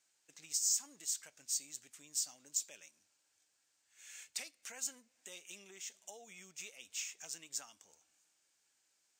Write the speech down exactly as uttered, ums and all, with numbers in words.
at least some discrepancies between sound and spelling. Take present-day English O U G H as an example.